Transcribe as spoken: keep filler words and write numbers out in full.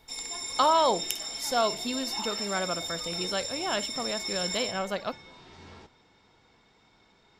Oh, so he was joking around about a first date. He's like, oh yeah, I should probably ask you on a date. And I was like, okay.